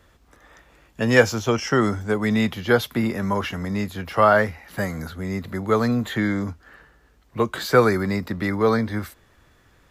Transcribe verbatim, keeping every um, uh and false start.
And yes, it's so true that we need to just be in motion. We need to try things. We need to be willing to look silly. We need to be willing to